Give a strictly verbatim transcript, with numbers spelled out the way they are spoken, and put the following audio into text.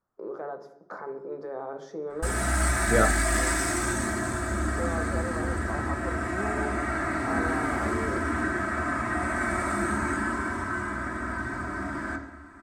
relativ bekannt in der Schiene, ne? Ja. Ja, ich hatte dann auch ab und zu, aber